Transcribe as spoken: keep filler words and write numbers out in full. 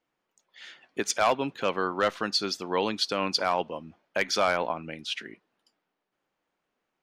Its album cover references the Rolling Stones album "Exile on Main Street".